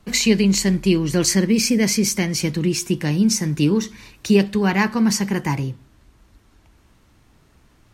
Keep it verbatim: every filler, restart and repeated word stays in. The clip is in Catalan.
La secció d'incentius del Servici d'Assistència Turística i Incentius, qui actuarà com a secretari.